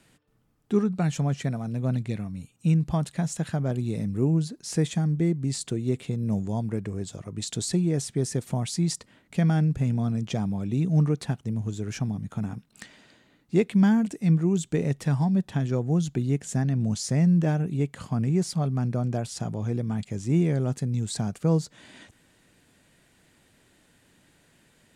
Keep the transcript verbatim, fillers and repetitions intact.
درود بر شما شنوندگان گرامی. این پادکست خبری امروز سه‌شنبه بیست و یکم نوامبر دو هزار و بیست و سه اس بی اس فارسی است که من پیمان جمالی اون رو تقدیم حضور شما می کنم. یک مرد امروز به اتهام تجاوز به یک زن مسن در یک خانه سالمندان در سواحل مرکزی ایالات نیو ساوت ولز